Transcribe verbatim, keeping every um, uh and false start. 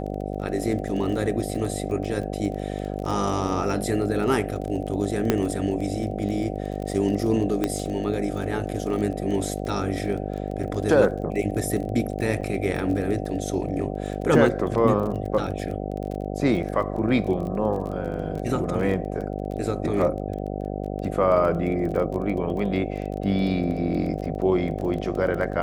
ad esempio mandare questi nostri progetti all'azienda della Nike, appunto, così almeno siamo visibili se un giorno dovessimo magari fare anche solamente uno stage per poter certo. lavorare in queste big tech, che è veramente un sogno. Però certo, fa, fa, sì, fa curriculum, no? Eh, sicuramente esattamente ti fa, ti fa di, da curriculum, quindi ti, ti puoi, puoi giocare la